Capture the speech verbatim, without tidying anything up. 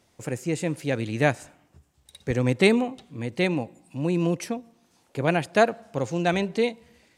ofreciesen fiabilidad, pero me temo, me temo muy mucho que van a estar profundamente